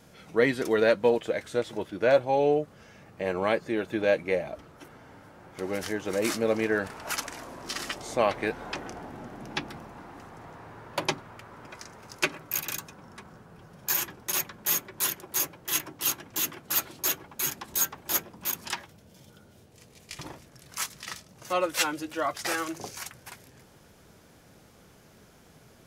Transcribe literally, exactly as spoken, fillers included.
raise it where that bolt's accessible through that hole and right there through that gap. So we're going to, here's an eight millimeter socket. A lot of the times it drops down.